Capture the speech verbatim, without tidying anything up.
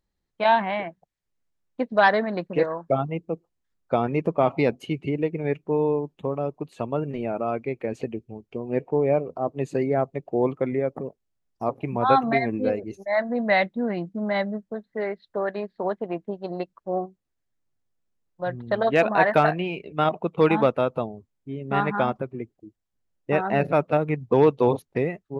क्या है? किस बारे में लिख रहे यार हो? कहानी तो कहानी तो काफी अच्छी थी, लेकिन मेरे को थोड़ा कुछ समझ नहीं आ रहा आगे कैसे लिखूं। तो मेरे को यार, आपने सही है, आपने कॉल कर लिया तो आपकी हाँ, मदद भी मैं मिल भी जाएगी। मैं भी बैठी हुई थी, मैं भी कुछ स्टोरी सोच रही थी कि लिखूं। बट चलो, हम्म, अब यार अ, तुम्हारे साथ। कहानी मैं आपको थोड़ी हाँ बताता हूँ कि हाँ मैंने हाँ कहाँ तक लिखी। यार हाँ, ऐसा था कि दो दोस्त थे, वो